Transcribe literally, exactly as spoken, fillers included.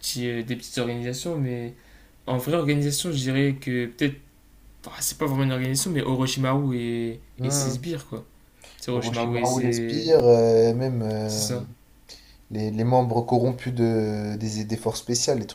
petits, euh, des petites organisations, mais en vraie organisation, je dirais que peut-être, bah, c'est pas vraiment une organisation, mais Orochimaru et, et ses Hmm. sbires, quoi. C'est Orochimaru et Orochimaru, les ses. sbires, euh, même C'est euh, ça. les, les membres corrompus de, des, des forces spéciales, les